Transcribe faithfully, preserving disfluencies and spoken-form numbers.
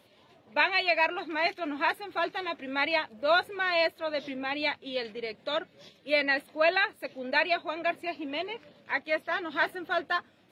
Van a llegar los maestros, nos hacen falta en la primaria dos maestros de primaria y el director. Y en la escuela secundaria Juan García Jiménez, aquí está, nos hacen falta